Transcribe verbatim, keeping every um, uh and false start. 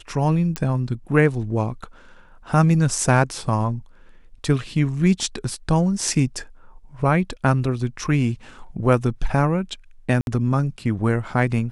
strolling down the gravel walk, humming a sad song, till he reached a stone seat right under the tree where the parrot and the monkey were hiding.